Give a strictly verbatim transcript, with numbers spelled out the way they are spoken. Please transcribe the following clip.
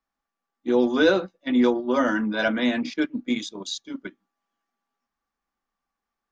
You'll live and you'll learn that a man shouldn't be so stupid.